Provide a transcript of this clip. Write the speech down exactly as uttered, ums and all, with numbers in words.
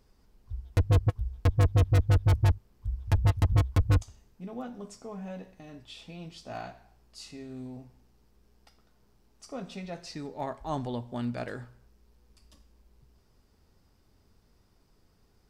You know what? Let's go ahead and change that to, let's go ahead and change that to our envelope one better.